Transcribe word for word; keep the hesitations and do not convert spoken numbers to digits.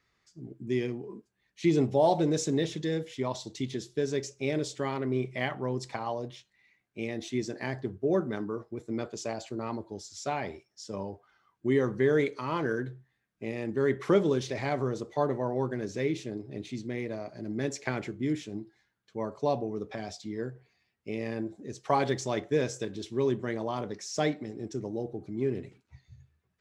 The, she's involved in this initiative. She also teaches physics and astronomy at Rhodes College, and she is an active board member with the Memphis Astronomical Society. So we are very honored and very privileged to have her as a part of our organization, and she's made a, an immense contribution to our club over the past year. And it's projects like this that just really bring a lot of excitement into the local community.